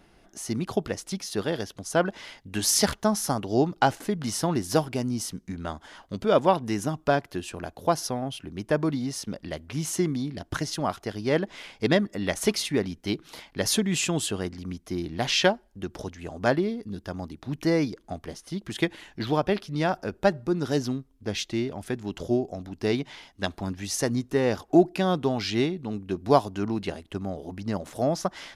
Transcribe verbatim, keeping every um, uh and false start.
Ces microplastiques seraient responsables de certains syndromes affaiblissant les organismes humains. On peut avoir des impacts sur la croissance, le métabolisme, la glycémie, la pression artérielle et même la sexualité. La solution serait de limiter l'achat de produits emballés, notamment des bouteilles en plastique, puisque je vous rappelle qu'il n'y a pas de bonne raison d'acheter en fait votre eau en bouteille. D'un point de vue sanitaire, aucun danger donc de boire de l'eau directement au robinet en France.